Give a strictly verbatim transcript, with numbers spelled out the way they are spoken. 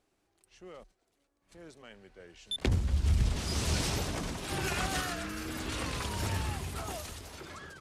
Sure. Here's my invitation.